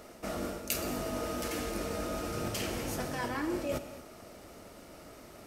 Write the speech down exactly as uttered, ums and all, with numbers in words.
Sekarang